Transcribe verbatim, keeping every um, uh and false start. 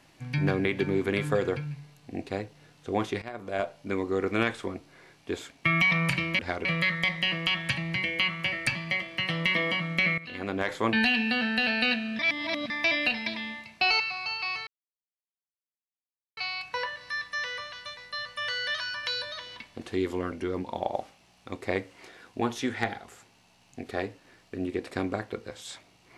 No need to move any further. Okay, so once you have that, then we'll go to the next one. Just how to, and the next one. Until you've learned to do them all. Okay, once you have, okay, then you get to come back to this.